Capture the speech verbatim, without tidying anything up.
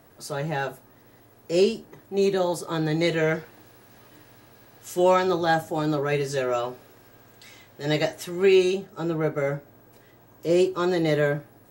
So I have eight needles on the knitter, four on the left, four on the right, a zero. Then I got three on the ribber, eight on the knitter,